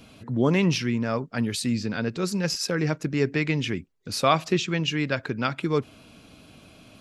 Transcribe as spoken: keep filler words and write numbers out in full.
One injury now on your season, and it doesn't necessarily have to be a big injury, a soft tissue injury that could knock you out